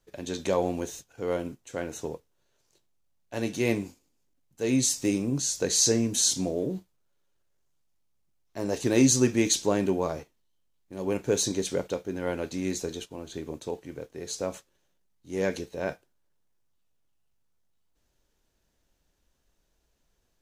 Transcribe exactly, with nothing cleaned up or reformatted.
and just go on with her own train of thought. And again, these things, they seem small and they can easily be explained away. You know, when a person gets wrapped up in their own ideas, they just want to keep on talking about their stuff. Yeah, I get that.